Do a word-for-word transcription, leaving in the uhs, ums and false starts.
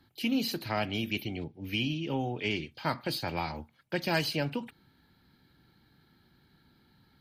ที่นี่สถานีวิทยุ วี โอ เอ ภาคภาษาลาวกระจายเสียงทุก